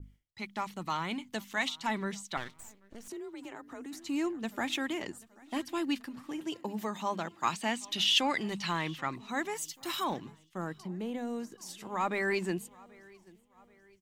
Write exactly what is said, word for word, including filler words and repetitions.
Picked off the vine, the fresh timer starts. The sooner we get our produce to you, the fresher it is. That's why we've completely overhauled our process to shorten the time from harvest to home for our tomatoes, strawberries, and